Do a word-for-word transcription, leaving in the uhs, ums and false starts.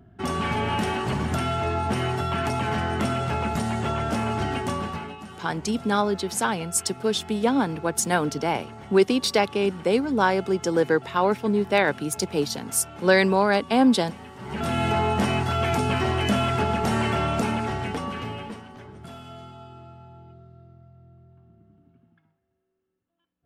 Upon deep knowledge of science to push beyond what's known today. With each decade, they reliably deliver powerful new therapies to patients. Learn more at Amgen.